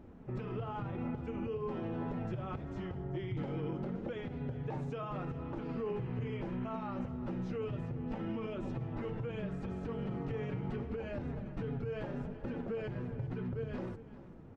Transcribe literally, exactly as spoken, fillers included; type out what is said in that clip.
To life, to love, to die to the old, the faith that starts, the broken hearts, the trust you must confess to someone getting the best, the best, the best, the best.